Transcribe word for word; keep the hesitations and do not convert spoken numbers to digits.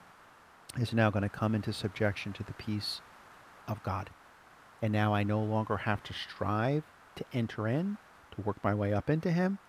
is now going to come into subjection to the peace of God. And now I no longer have to strive to enter in, to work my way up into him.